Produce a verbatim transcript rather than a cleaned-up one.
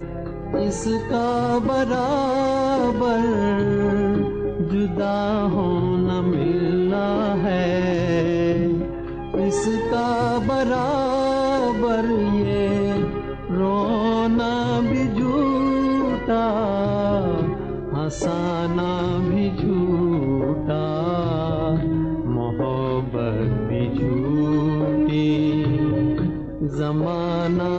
इसका बराबर जुदा होना मिलना है, इसका बराबर ये रोना भी झूठा, हंसाना भी झूठा, मोहब्बत भी झूठी, ज़माना